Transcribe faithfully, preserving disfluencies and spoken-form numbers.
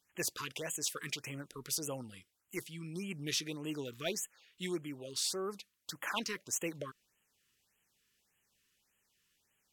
This podcast is for entertainment purposes only. If you need Michigan legal advice, you would be well served to contact the State Bar.